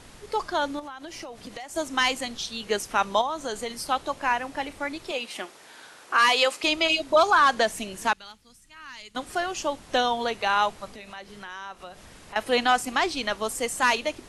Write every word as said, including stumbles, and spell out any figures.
tocando lá no show, que dessas mais antigas, famosas, eles só tocaram Californication. Aí eu fiquei meio bolada, assim, sabe? Ela falou assim, ah, não foi um show tão legal quanto eu imaginava. Aí eu falei, nossa, imagina, você sair daqui